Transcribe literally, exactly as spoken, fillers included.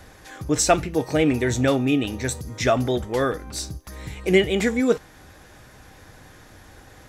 with some people claiming there's no meaning, just jumbled words. In an interview with